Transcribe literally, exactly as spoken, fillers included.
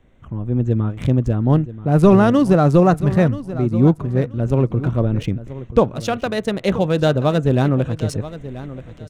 אנחנו אוהבים את זה, מעריכים את זה המון. לעזור לנו זה לעזור לעצמכם. בדיוק, ולעזור לכל כך הרבה אנשים. טוב, אז שאלת בעצם איך עובד הדבר הזה, לאן הולך הכסף.